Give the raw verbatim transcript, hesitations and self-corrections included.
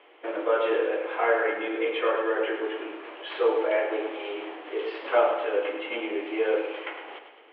in the budget and hire a new H R director, which we so badly need. It's tough to continue to give